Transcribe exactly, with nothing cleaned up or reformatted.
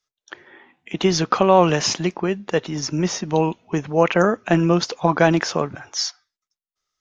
It is a colorless liquid that is miscible with water and most organic solvents.